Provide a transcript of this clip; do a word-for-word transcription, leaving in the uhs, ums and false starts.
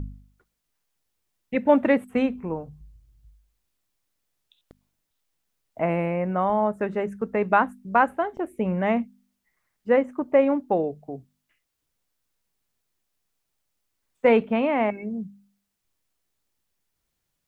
Tipo um triciclo. É, nossa, eu já escutei bas- bastante assim, né? Já escutei um pouco. Sei quem é.